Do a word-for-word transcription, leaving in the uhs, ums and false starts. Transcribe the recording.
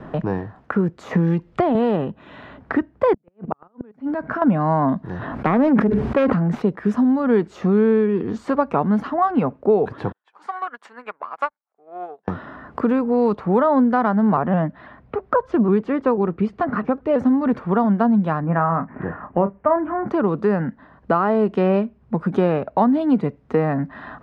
네. 그 줄 때 그때 내 마음을 생각하면 네. 나는 그때 당시에 그 선물을 줄 수밖에 없는 상황이었고 그쵸. 그 선물을 주는 게 맞았고 네. 그리고 돌아온다라는 말은 똑같이 물질적으로 비슷한 가격대의 선물이 돌아온다는 게 아니라 네. 어떤 형태로든 나에게 뭐 그게 언행이 됐든